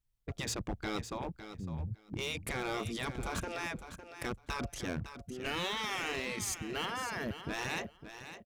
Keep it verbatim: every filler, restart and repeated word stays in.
από κάτω ή καράβια που θα είχαν κατάρτια. Nice, nice.